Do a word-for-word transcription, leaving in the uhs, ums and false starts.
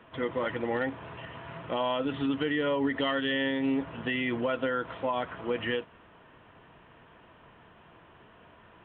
two o'clock in the morning. Uh, this is a video regarding the weather clock widget